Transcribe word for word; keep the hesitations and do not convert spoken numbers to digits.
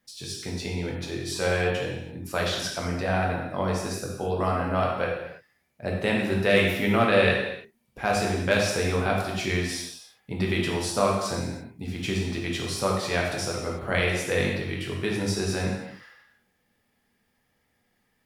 it's just continuing to surge and inflation's coming down and always there's the bull run and not. But at the end of the day, if you're not a passive investor, you'll have to choose individual stocks, and if you choose individual stocks, you have to sort of appraise their individual businesses. And